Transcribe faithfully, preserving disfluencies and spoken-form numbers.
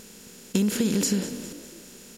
Indfrielse.